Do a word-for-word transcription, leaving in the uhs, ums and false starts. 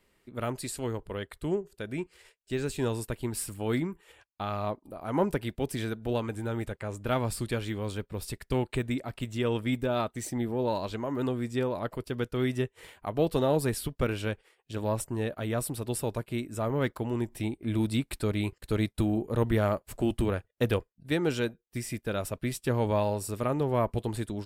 v rámci svojho projektu vtedy tiež začínal so takým svojím a, a mám taký pocit, že bola medzi nami taká zdravá súťaživosť, že proste kto, kedy, aký diel vydá a ty si mi volal a že máme nový diel a ako tebe to ide a bolo to naozaj super, že, že vlastne aj ja som sa dostal do takej zaujímavej komunity ľudí, ktorí, ktorí tu robia v kultúre. Edo, vieme, že ty si teda sa prisťahoval z Vranova a potom si tu už